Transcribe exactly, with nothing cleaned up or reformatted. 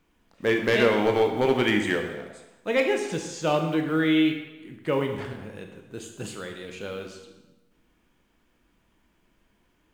Made, made it a little little bit easier on the guys. Like, I guess to some degree, going... This, this radio show is...